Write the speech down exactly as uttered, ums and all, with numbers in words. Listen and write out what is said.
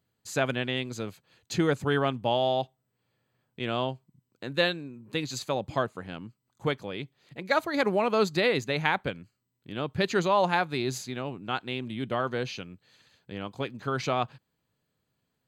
seven innings of two or three run ball, you know, and then things just fell apart for him quickly. And Guthrie had one of those days. They happen. You know, pitchers all have these, you know, not named Yu Darvish and, you know, Clayton Kershaw.